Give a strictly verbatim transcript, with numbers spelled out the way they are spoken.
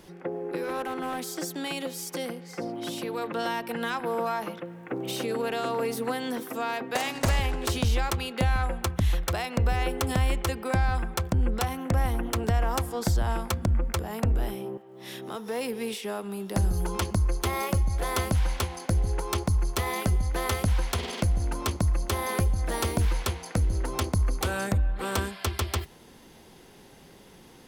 We rode on horses made of sticks. She wore black and I wore white. She would always win the fight. Bang, bang, she shot me down. Bang, bang, I hit the ground. Bang, bang, that awful sound. Bang, bang, my baby shot me down. Bang, bang. Bang, bang. Bang, bang. Bang, bang.